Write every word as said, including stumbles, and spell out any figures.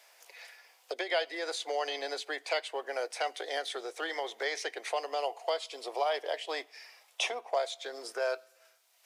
The big idea this morning in this brief text, we're going to attempt to answer the three most basic and fundamental questions of life. Actually, two questions that